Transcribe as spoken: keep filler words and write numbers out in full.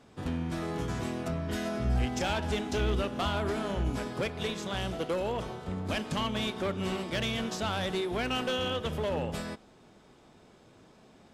He charged into the barroom and quickly slammed the door. When Tommy couldn't get inside, he went under the floor.